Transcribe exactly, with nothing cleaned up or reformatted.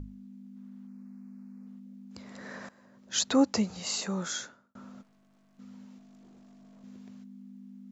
что ты несешь